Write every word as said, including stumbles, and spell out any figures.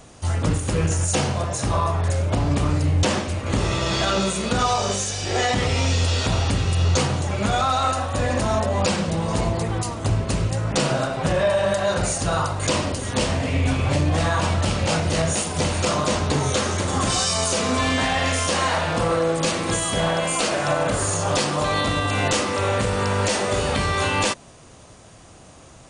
When fists are tied on money and there's no escape, nothing I want more, but I better stop complaining now. I guess because too many sad words make the sad, sad song.